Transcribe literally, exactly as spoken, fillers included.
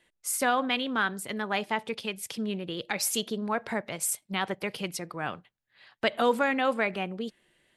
So many moms in the Life After Kids community are seeking more purpose now that their kids are grown. But over and over again, we